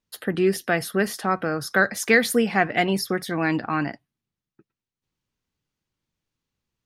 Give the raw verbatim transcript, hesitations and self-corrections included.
produced by Swiss Topo scar- scarcely have any Switzerland on it.